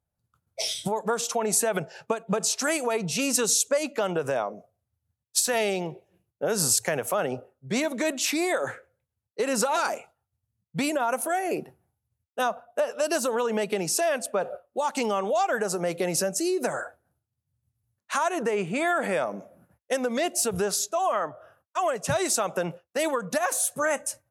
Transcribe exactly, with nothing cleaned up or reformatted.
Verse twenty-seven, but, but straightway Jesus spake unto them, saying, this is kind of funny, be of good cheer. It is I. Be not afraid. Now, that, that doesn't really make any sense, but walking on water doesn't make any sense either. How did they hear him in the midst of this storm? I want to tell you something. They were desperate.